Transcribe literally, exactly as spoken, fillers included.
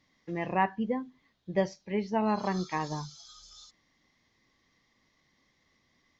més ràpida després de l'arrencada.